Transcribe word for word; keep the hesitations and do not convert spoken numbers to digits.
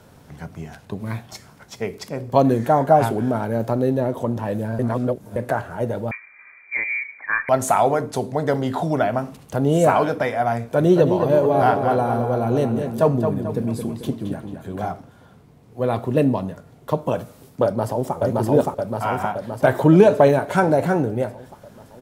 ครับเบียร์ถูกไหมเช็คเช่นพอหนึ่งเก้าเก้าศูนย์มาเนี่ยตอนนี้นะคนไทยเนี่ยเป็นน้ำนกจะกระหายแต่ว่าวันเสาร์วันศุกร์มันจะมีคู่ไหนมั้งตอนนี้เสาร์จะเตะอะไรตอนนี้จะบอกให้ว่าเวลาเวลาเล่นเนี่ยเจ้ามือเนี่ยมันจะมีสูตรคิดอยู่อย่างคือว่าเวลาคุณเล่นบอลเนี่ยเขาเปิดเปิดมาสองฝั่งเปิดมาสองฝั่งเปิดมาสองฝั่งแต่คุณเลือกไปเนี่ยข้างใดข้างหนึ่งเนี่ย